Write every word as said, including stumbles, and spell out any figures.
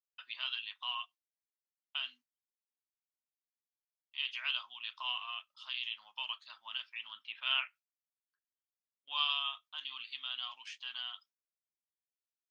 في هذا اللقاء أن يجعله لقاء خير وبركة ونفع وانتفاع، وأن يلهمنا رشدنا